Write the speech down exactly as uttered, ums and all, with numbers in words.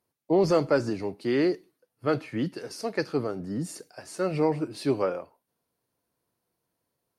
onze impasse des Jonquets, vingt-huit, cent quatre-vingt-dix à Saint-Georges-sur-Eure